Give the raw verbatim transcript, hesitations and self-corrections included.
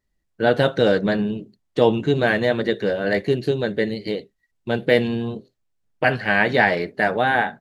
แล้วถ้าเกิดมันจมขึ้นมาเนี่ยมันจะเกิดอะไรขึ้นซึ่งมันเป็นเหตุมันเป็นปัญหาใหญ่แต่ว่า